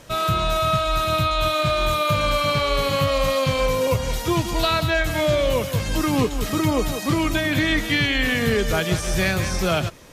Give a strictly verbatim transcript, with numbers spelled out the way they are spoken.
Do Flamengo, Bru, Bru, Bruno Henrique. Dá licença.